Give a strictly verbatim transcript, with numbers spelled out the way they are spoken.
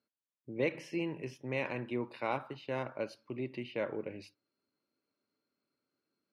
Vexin ist mehr ein geographischer als politischer oder historischer Ort.